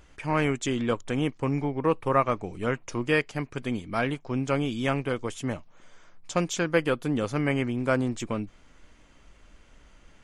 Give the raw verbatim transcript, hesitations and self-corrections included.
평화유지 인력 등이 본국으로 돌아가고 열두 개 캠프 등이 말리 군정이 이양될 것이며 천칠백팔십육 명의 민간인 직원